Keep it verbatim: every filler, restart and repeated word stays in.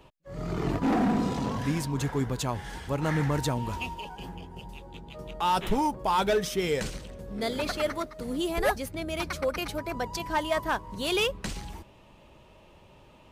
Please मुझे कोई बचाओ, वरना मैं मर जाऊंगा। आथू पागल शेर। नल्ले शेर, वो तू ही है ना जिसने मेरे छोटे छोटे बच्चे खा लिया था? ये ले।